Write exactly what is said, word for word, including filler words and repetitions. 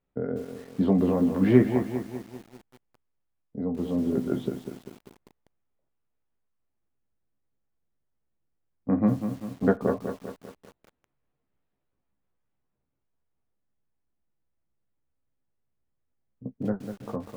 euh, ils ont besoin de bouger, quoi. Ils ont besoin de... de, de, de, de... Mmh, mmh, d'accord. D'accord.